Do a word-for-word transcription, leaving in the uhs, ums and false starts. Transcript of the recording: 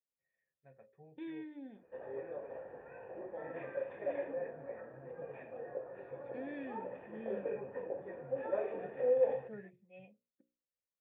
なんか東う京ーん。なんか急になんか山の人とかがうん、うん。そうですね。